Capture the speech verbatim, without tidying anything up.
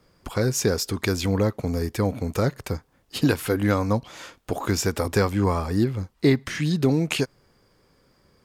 Après, c'est à cette occasion-là qu'on a été en contact. Il a fallu un an pour que cette interview arrive. Et puis donc,